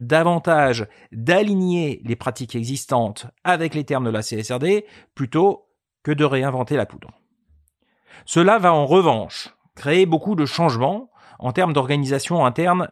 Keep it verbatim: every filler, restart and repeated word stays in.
davantage d'aligner les pratiques existantes avec les termes de la C S R D plutôt que de réinventer la poudre. Cela va en revanche créer beaucoup de changements en termes d'organisation interne